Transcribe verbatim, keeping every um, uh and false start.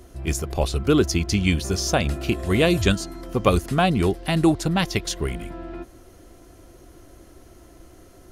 is the possibility to use the same kit reagents for both manual and automatic screening.